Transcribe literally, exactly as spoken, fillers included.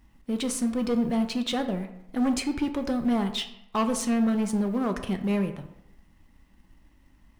They just simply didn't match each other, and when two people don't match, all the ceremonies in the world can't marry them.